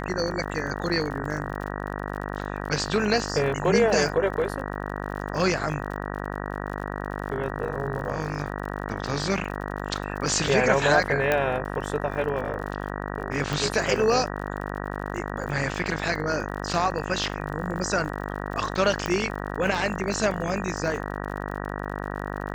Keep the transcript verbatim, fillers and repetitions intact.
كده اقول لك كوريا واليونان، بس دول ناس آه كوريا انت... كوريا كويسه. اه يا عم بجد اول مره. اه والله انت بتهزر، بس الفكره يعني في حاجه ان هي فرصتها حلوه. هي فرصتها حلوه، ما هي الفكره في حاجه بقى صعبه فشخ ان هم مثلا اختارك ليه وانا عندي مثلا مهندس زيك.